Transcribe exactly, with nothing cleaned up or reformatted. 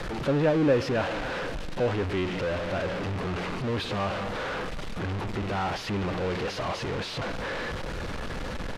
tämmöisiä yleisiä ohjeviittoja, että, että niin kuin muistaa niin kuin pitää silmät oikeissa asioissa.